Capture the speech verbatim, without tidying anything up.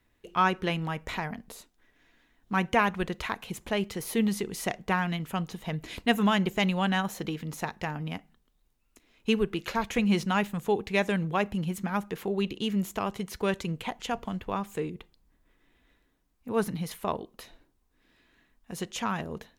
I blame my parents. My dad would attack his plate as soon as it was set down in front of him, never mind if anyone else had even sat down yet. He would be clattering his knife and fork together and wiping his mouth before we'd even started squirting ketchup onto our food. It wasn't his fault. As a child,